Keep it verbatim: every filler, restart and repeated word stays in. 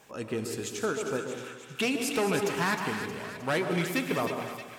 against his church, but gates don't attack anyone, right? When you think about